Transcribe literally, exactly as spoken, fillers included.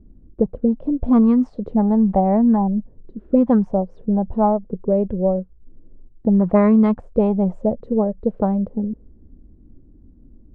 The three companions determined there and then to free themselves from the power of the Grey Dwarf, and the very next day they set to work to find him.